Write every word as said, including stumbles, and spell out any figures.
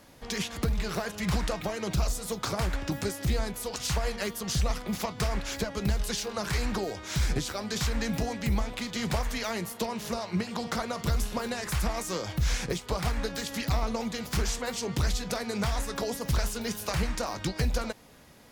Ich bin gereift wie guter Wein und hasse so krank. Du bist wie ein Zuchtschwein, ey, zum Schlachten verdammt. Der benennt sich schon nach Ingo. Ich ramm dich in den Boden wie Monkey die Waffe eins. Don Flamingo, keiner bremst meine Ekstase. Ich behandle dich wie Along, den Fischmensch, und breche deine Nase. Große Fresse, nichts dahinter, du Internet.